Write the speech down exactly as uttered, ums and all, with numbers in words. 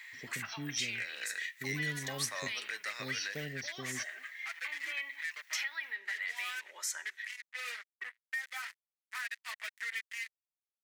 The confusion, really unwanted, Einstein is going. And then telling them that they're being awesome.